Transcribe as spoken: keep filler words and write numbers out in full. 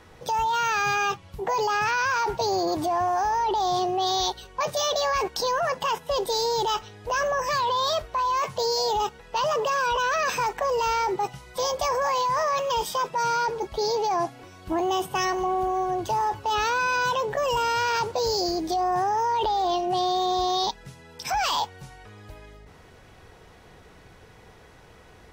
जोया गुलाबी जोड़े में ओ जेड़ी अखियों थस जीर दम हड़े पयो तीर गल गाड़ा हा गुलाब चेंज होयो न शबाब थी वियो हुन सामू जो प्यार गुलाबी जोड़े में। हाय